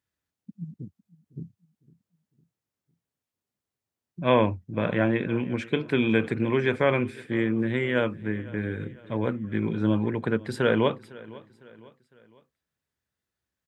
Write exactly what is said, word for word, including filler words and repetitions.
آه، ب يعني مشكلة التكنولوجيا فعلًا في إن هي ب ب أوقات ب زي ما بيقولوا كده بتسرق الوقت.